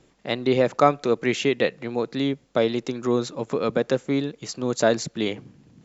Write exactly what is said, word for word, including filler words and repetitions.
and they have come to appreciate that remotely piloting drones offer a battlefield is no child's play